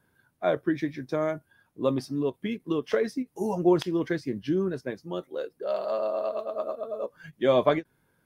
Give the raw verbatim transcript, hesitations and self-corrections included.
I appreciate your time. Love me some Lil Peep, Lil Tracy. Oh, I'm going to see Lil Tracy in June. That's next month. Let's go. Yo, if I get